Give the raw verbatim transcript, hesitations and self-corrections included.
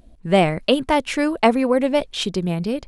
There, ain't that true, every word of it?" she demanded.